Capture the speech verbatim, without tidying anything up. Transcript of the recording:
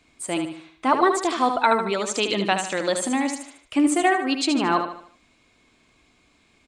that wants to help our real estate investor listeners consider reaching out